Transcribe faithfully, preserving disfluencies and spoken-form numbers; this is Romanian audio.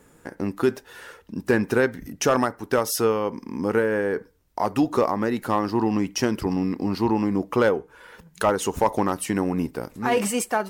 încât te întrebi ce ar mai putea să readucă America în jurul unui centru, în jurul unui nucleu care să o facă o națiune unită. A existat